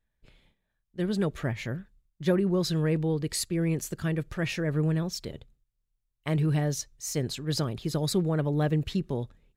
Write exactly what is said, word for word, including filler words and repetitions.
There was no pressure. Jody Wilson-Raybould experienced the kind of pressure everyone else did, and who has since resigned. He's also one of eleven people